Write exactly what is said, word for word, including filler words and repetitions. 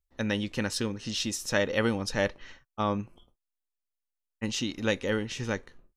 and then you can assume he, she's inside everyone's head. Um, and she like every she's like,